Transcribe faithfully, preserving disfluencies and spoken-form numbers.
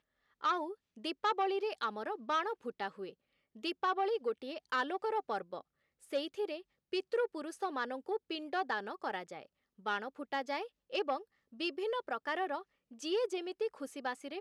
ଆଉ ଦୀପାବଳିରେ ଆମର ବାଣ ଫୁଟା ହୁଏ । ଦୀପାବଳି ଗୋଟିଏ ଆଲୋକର ପର୍ବ, ସେଇଥିରେ ପିତୃପୁରୁଷମାନଙ୍କୁ ପିଣ୍ଡଦାନ କରାଯାଏ, ବାଣ ଫୁଟାଯାଏ ଏବଂ ବିଭିନ୍ନ ପ୍ରକାରର ଯିଏ ଯେମିତି ଖୁସିବାସିରେ